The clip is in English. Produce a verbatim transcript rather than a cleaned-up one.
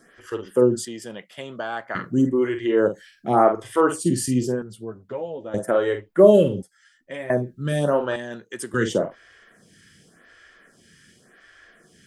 for the third season. It came back, got rebooted here. Uh, but the first two seasons were gold, I tell you, gold. And man, oh man, it's a great show.